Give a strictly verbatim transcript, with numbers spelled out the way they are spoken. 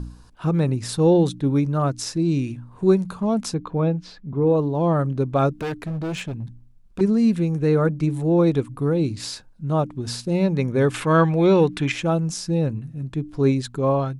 How many souls do we not see who in consequence grow alarmed about their condition, believing they are devoid of grace, notwithstanding their firm will to shun sin and to please God?